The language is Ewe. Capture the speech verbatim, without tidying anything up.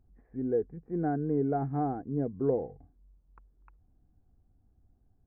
si le titina nɛ la hã nye blɔ.